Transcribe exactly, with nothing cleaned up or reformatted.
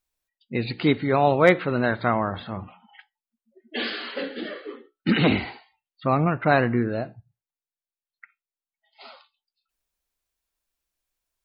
is to keep you all awake for the next hour or so. So I'm going to try to do that.